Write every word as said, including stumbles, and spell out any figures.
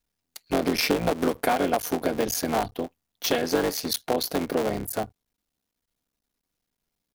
Non riuscendo a bloccare la fuga del Senato, Cesare si sposta in Provenza.